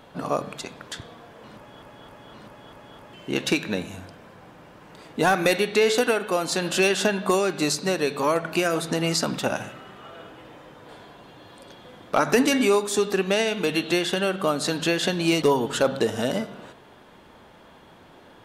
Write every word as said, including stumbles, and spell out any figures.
No object. ये ठीक नहीं है। यहाँ मेडिटेशन और कंसंट्रेशन को जिसने रिकॉर्ड किया उसने नहीं समझा है। पतंजलि योग सूत्र में मेडिटेशन और कंसंट्रेशन ये दो शब्द हैं